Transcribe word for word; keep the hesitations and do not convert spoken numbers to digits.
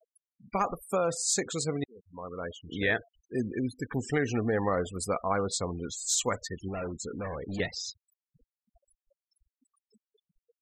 about the first six or seven years of my relationship. Yeah. It, it was the conclusion of me and Rose was that I was someone that sweated loads at night. Yes.